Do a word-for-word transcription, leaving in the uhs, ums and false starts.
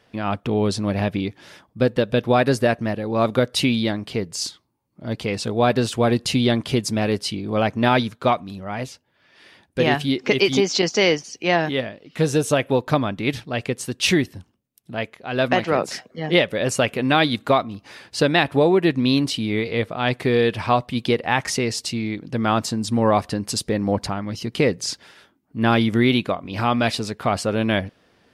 outdoors and what have you. But that, but why does that matter? Well, I've got two young kids. Okay, so why does why do two young kids matter to you? Well, like now you've got me, right? But yeah, if you, if it you, is just is, yeah, yeah, because it's like, well, come on, dude, like it's the truth. Like I love Bedrock. my kids, yeah, yeah, but it's like, and now you've got me. So Matt, what would it mean to you if I could help you get access to the mountains more often to spend more time with your kids? Now you've really got me. How much does it cost? I don't know.